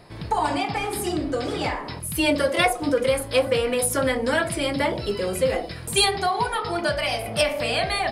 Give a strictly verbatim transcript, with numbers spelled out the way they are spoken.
Ponete en sintonía. ciento tres punto tres F M zona noroccidental y Tegucigalpa. ciento uno punto tres F M